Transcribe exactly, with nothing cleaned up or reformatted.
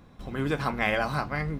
ผมไม่รู้จะทำไงแล้วค่ะแม่ง